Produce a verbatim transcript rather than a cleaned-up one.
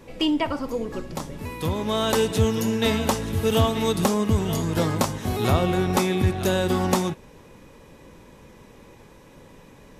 তিনটা কথা কবুল করতে হবে। তোমার জন্য রংধনু রং লাল নীল তরুণ